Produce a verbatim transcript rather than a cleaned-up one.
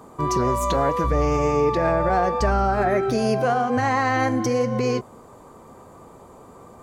'Twas Darth Vader, a dark evil man, did be